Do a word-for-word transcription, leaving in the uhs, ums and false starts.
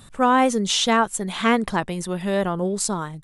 Cries and shouts and hand clappings were heard on all sides.